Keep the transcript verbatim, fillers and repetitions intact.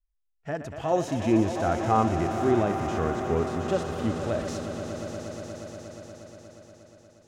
Head to policy genius dot com to get free life insurance quotes in just a few clicks.